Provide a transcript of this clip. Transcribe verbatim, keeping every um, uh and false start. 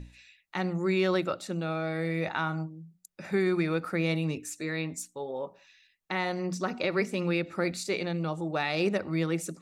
and really got to know um, who we were creating the experience for. And like everything, we approached it in a novel way that really supported